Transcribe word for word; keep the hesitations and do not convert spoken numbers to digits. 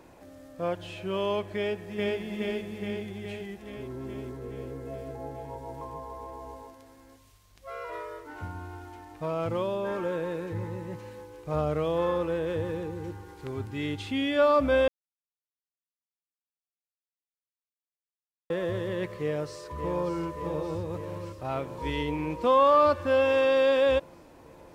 a ciò che dici tu, parole, parole, tu dici a me che ascolto, ha vinto a te.